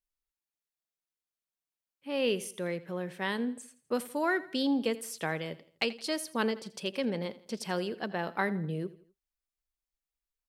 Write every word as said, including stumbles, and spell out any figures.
Hey, Story Pillar friends. Before Bean gets started, I just wanted to take a minute to tell you about our new